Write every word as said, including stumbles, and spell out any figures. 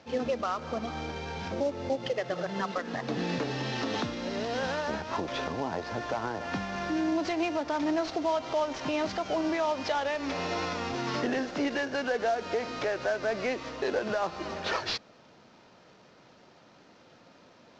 क्योंकि बाप को ना फूक फूक के कदम रखना पड़ता है। मैं पूछ रहा हूँ आयशा कहाँ है? मुझे नहीं पता, मैंने उसको बहुत कॉल्स किए हैं, उसका फोन भी ऑफ जा रहा है। मैंने सीधे से लगा के कहता था कि तेरा नाम